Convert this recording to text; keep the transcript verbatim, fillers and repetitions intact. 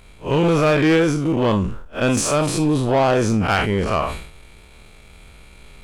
Ona's idea is a good one, and Samson was wise in backing it up.